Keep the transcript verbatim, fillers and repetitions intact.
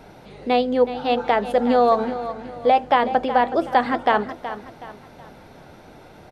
ในยุคแห่งการเชื่อมโยงและการปฏิวัติอุตสาหกรรม